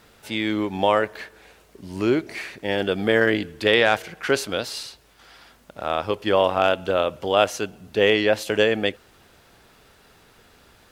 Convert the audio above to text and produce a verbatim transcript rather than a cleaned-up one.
Matthew, Mark, Luke, and a merry day after Christmas. I uh, hope you all had a blessed day yesterday. Make